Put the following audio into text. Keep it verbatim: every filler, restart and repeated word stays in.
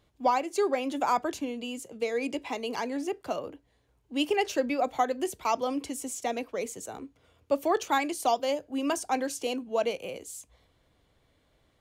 Why does your range of opportunities vary depending on your zip code? We can attribute a part of this problem to systemic racism. Before trying to solve it, we must understand what it is.